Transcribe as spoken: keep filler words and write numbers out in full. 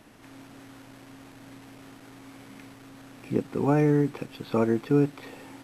Get the wire, touch the solder to it.